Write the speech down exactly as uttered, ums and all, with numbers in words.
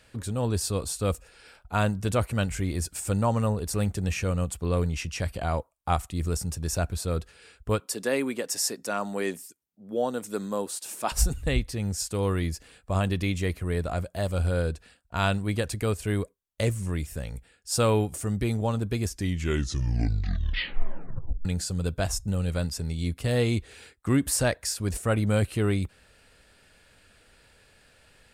and all this sort of stuff. And the documentary is phenomenal. It's linked in the show notes below, and you should check it out after you've listened to this episode. But today we get to sit down with one of the most fascinating stories behind a D J career that I've ever heard. And we get to go through everything. So from being one of the biggest D Js in London, running some of the best known events in the U K, group sex with Freddie Mercury,